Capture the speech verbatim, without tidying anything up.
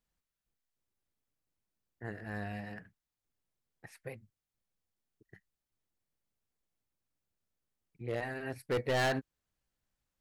Heeh. Sepeda, ya sepedaan